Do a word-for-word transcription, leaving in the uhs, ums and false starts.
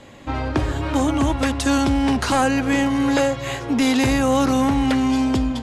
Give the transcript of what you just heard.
Bunu bütün kalbimle diliyorum.